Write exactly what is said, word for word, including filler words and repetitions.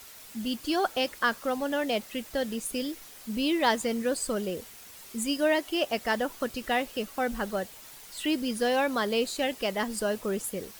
দ্বিতীয় এক আক্ৰমণৰ নেতৃত্ব দিছিল বীৰ ৰাজেন্দ্ৰ চোলে, যিগৰাকীয়ে একাদশ শতিকাৰ শেষৰ ভাগত শ্ৰীবিজয়ৰ মালয়েছিয়াৰ কেদাহ জয় কৰিছিল।